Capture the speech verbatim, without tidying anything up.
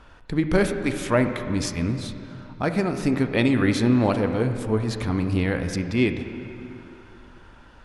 To be perfectly frank, Miss Innes, I cannot think of any reason whatever for his coming here as he did.